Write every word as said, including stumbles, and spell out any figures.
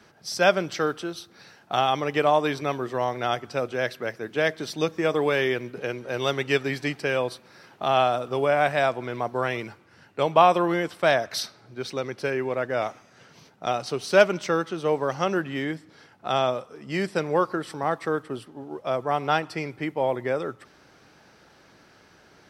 seven churches. Uh, I'm going to get all these numbers wrong now. I can tell Jack's back there. Jack, just look the other way and, and, and let me give these details uh, the way I have them in my brain. Don't bother me with facts. Just let me tell you what I got. Uh, so seven churches, over one hundred youth. Uh, youth and workers from our church was uh, around nineteen people altogether.